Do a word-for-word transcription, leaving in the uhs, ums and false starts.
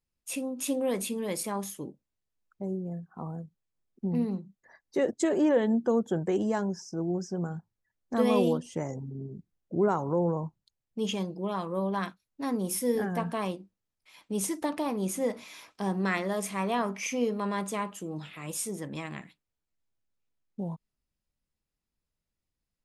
清清热清热消暑。可以呀，好啊。嗯，嗯，就就一人都准备一样食物是吗？那么我对，选古老肉咯。你选古老肉啦，那你是大啊，概你是大概你是呃买了材料去妈妈家煮还是怎么样啊？我